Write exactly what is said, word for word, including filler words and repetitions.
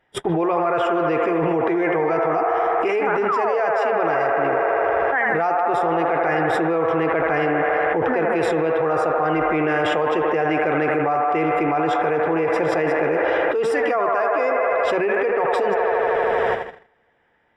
उसको बोलो हमारा शो देखे, वो मोटिवेट होगा थोड़ा कि एक दिनचर्या अच्छी बनाए अपनी। रात को सोने का टाइम, सुबह उठने का टाइम, उठ करके सुबह थोड़ा सा पानी पीना है, शौच इत्यादि करने के बाद तेल की मालिश करें, थोड़ी एक्सरसाइज करें। तो इससे क्या होता है कि शरीर के टॉक्सिन्स